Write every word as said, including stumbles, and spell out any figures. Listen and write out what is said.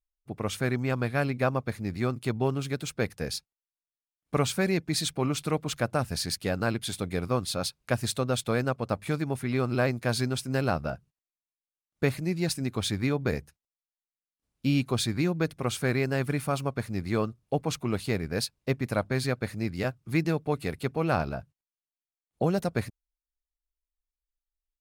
που προσφέρει μια μεγάλη γκάμα παιχνιδιών και μπόνους για τους παίκτες. Προσφέρει επίσης πολλούς τρόπους κατάθεσης και ανάληψης των κερδών σας, καθιστώντας το ένα από τα πιο δημοφιλή online καζίνο στην Ελλάδα. Παιχνίδια στην είκοσι δύο μπετ. Η είκοσι δύο μπετ προσφέρει ένα ευρύ φάσμα παιχνιδιών, όπως κουλοχέριδες, επιτραπέζια παιχνίδια, βίντεο πόκερ και πολλά άλλα. Όλα τα παιχνίδια